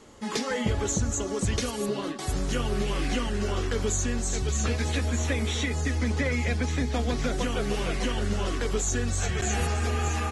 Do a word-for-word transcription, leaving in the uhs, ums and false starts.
Ever since I was a young one, young one, young one. Ever since, ever since, it's just the same shit, different day. Ever since I was a young one, young one. Ever since. Ever since.